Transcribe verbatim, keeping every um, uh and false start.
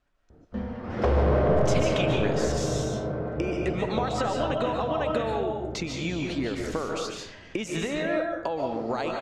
Taking risks. Marcel, I want to go. I want to go to you here first. Is there a right